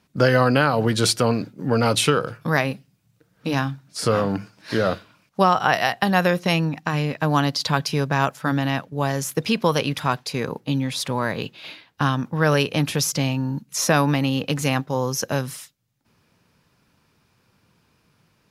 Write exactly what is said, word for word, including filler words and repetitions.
They are now. We just don't, we're not sure. Right. Yeah. So, yeah. Well, I, another thing I, I wanted to talk to you about for a minute was the people that you talked to in your story. Um, really interesting. So many examples of